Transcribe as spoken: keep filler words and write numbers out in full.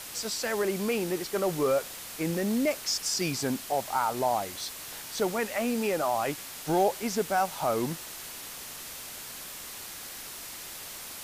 necessarily mean that it's going to work in the next season of our lives. So when Amy and I brought Isabel home,